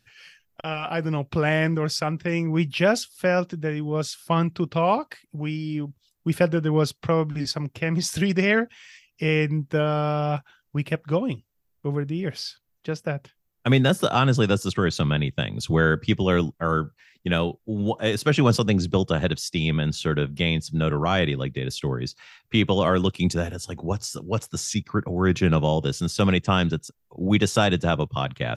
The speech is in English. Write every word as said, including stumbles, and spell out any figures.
uh, I don't know, planned or something. We just felt that it was fun to talk. We we felt that there was probably some chemistry there, and uh, we kept going over the years. Just that. I mean, that's the honestly, that's the story of so many things where people are are, you know, especially when something's built ahead of steam and sort of gained some notoriety like Data Stories, people are looking to that. It's like, what's what's the secret origin of all this? And so many times it's we decided to have a podcast